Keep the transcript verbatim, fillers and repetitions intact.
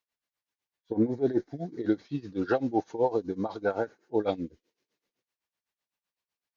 Son nouvel époux est le fils de Jean Beaufort et de Margaret Holland.